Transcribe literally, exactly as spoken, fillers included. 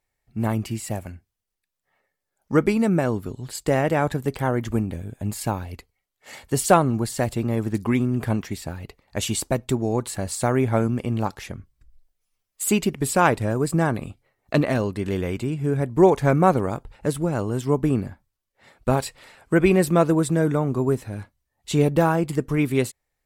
ninety-seven. Robina Melville stared out of the carriage window and sighed. The sun was setting over the green countryside as she sped towards her Surrey home in Luxham. Seated beside her was Nanny, an elderly lady who had brought her mother up as well as Robina. But Robina's mother was no longer with her. She had died the previous